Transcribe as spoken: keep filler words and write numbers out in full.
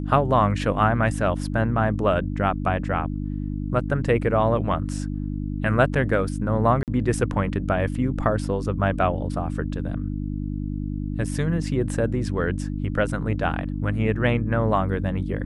How long shall I myself spend my blood drop by drop? Let them take it all at once, and let their ghosts no longer be disappointed by a few parcels of my bowels offered to them." As soon as he had said these words, he presently died, when he had reigned no longer than a year.